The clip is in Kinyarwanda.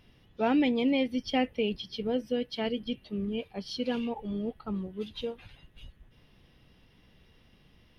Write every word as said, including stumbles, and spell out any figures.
Bamenye neza icyateye iki kibazo cyari gitumye ashyiramo umwuka mu buryo